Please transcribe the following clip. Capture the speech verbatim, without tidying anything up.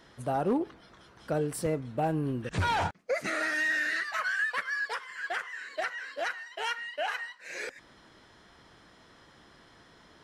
दारू कल से बंद।